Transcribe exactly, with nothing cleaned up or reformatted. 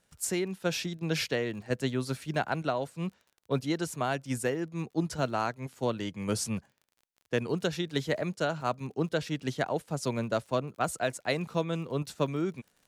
zehn verschiedene Stellen hätte Josephine anlaufen und jedes Mal dieselben Unterlagen vorlegen müssen. Denn unterschiedliche Ämter haben unterschiedliche Auffassungen davon, was als Einkommen und Vermögen